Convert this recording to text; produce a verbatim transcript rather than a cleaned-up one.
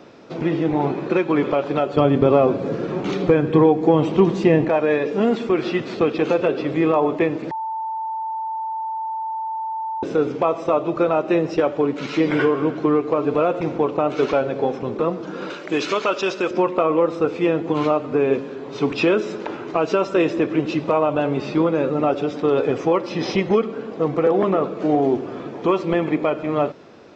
Sprijinul întregului Partid Național Liberal pentru o construcție în care, în sfârșit, societatea civilă autentică să zbat, să aducă în atenția politicienilor lucruri cu adevărat importante cu care ne confruntăm. Deci tot acest efort al lor să fie încununat de succes. Aceasta este principala mea misiune în acest efort și, sigur, împreună cu toți membrii Partidului Național